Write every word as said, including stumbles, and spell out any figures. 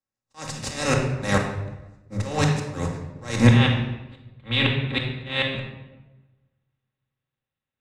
Montana now. I'm going through right now. Community.